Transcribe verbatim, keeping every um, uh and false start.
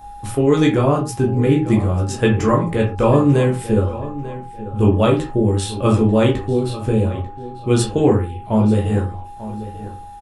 For the gods that made the gods had drunk at dawn their fill. The white horse of the white horse vale was hoary on the hill.